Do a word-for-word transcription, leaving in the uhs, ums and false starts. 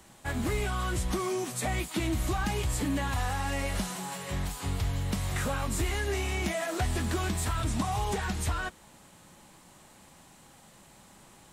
And Rion's groove taking flight tonight. Clouds in the air, let the good times roll. That time